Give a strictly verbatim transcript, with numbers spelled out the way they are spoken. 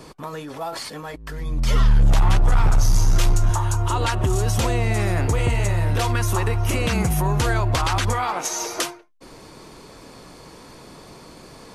Molly rocks in my green tea. All I do is win, win. Don't mess with the king, for real, Bob Ross.